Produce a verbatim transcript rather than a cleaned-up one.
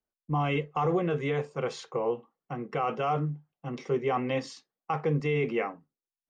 Mae arweinyddiaeth yr ysgol yn gadarn, yn llwyddiannus ac yn deg iawn.